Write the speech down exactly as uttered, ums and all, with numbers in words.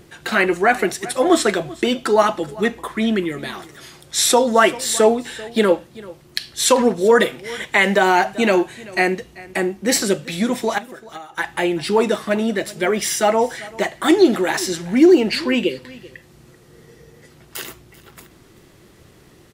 kind of reference. It's almost like a big glop of whipped cream in your mouth. So light, so, you know, so rewarding. And, uh, you know, and and this is a beautiful effort. Uh, I, I enjoy the honey that's very subtle. That onion grass is really intriguing.